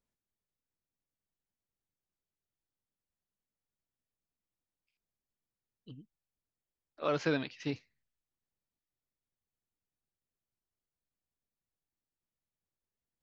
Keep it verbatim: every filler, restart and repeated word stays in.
Ujú. Ahora C D M X, sí.